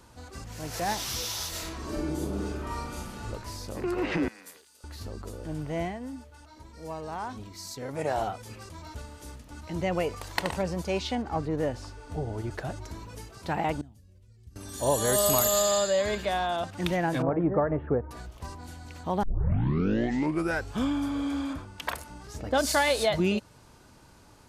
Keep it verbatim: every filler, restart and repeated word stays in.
Like that. Looks so good. Looks so good. And then, voila. And you serve it up. And then, wait, for presentation, I'll do this. Oh, you cut? Diagonal. Oh, very oh, smart. Oh, there we go. And then I'll And what do you garnish with? Hold on. Oh, look at that. It's like Don't try it yet. Sweet.